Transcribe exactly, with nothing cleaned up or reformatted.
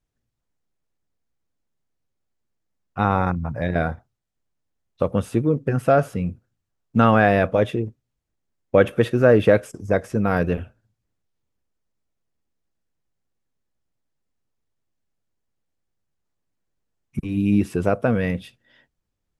Ah, é. Só consigo pensar assim. Não, é, é, pode, pode pesquisar aí, Jack, Zack Snyder. Isso, exatamente.